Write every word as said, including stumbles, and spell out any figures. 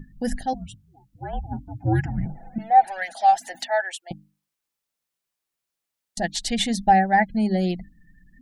with colors full of radiant embroidery, never enclosed in tartars made such tissues by Arachne laid.